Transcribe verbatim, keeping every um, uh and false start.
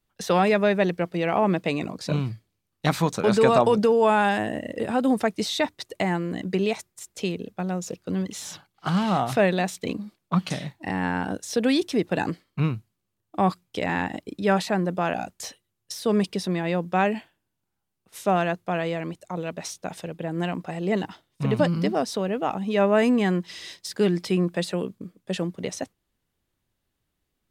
Så jag var ju väldigt bra på att göra av med pengarna också. Mm. Jag fortsätter. Och, då, jag ska ta... och då hade hon faktiskt köpt en biljett till Balansekonomis ah. föreläsning. Okay. Uh, så då gick vi på den. Mm. Och uh, jag kände bara att så mycket som jag jobbar för att bara göra mitt allra bästa för att bränna dem på helgerna. För mm. det, var, det var så det var. Jag var ingen skuldtyngd person, person på det sättet.